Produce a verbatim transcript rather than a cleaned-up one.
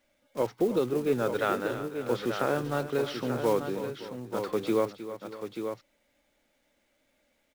O wpół do drugiej nad ranem posłyszałem nagle szum wody. Nadchodziła, nadchodziła